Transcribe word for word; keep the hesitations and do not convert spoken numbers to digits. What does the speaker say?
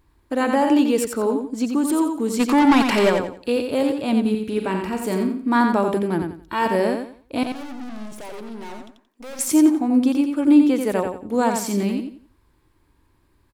रड्रिगेजखौ जिगुजौ गुजिगु मायथाइयाव ए एल एम भि पि बान्थाजों मान बाउदोंमोन आरो एम एल बिनि जारिमिनाव देरसिन हमगिरिफोरनि गेजेराव गुवारसिनै